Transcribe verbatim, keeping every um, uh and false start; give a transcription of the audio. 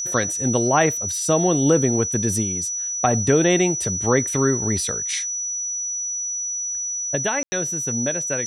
difference in the life of someone living with the disease by donating to breakthrough research. A diagnosis of metastatic